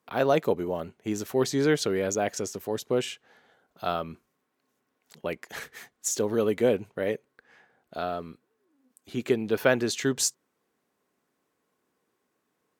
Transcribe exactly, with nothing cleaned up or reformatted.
I like Obi-Wan. He's a Force user, so he has access to Force push. Um, like, still really good, right? Um, he can defend his troops